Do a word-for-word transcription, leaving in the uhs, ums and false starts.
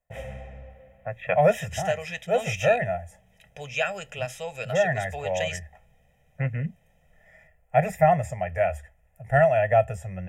w starożytności podziały klasowe naszego społeczeństwa. Mm-hmm. I just found this on my desk. Apparently I got this in